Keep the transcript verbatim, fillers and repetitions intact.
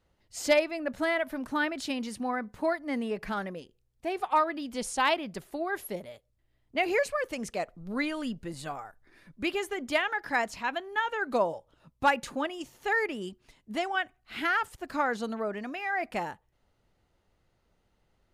Saving the planet from climate change is more important than the economy. They've already decided to forfeit it. Now, here's where things get really bizarre, because the Democrats have another goal. By twenty thirty, they want half the cars on the road in America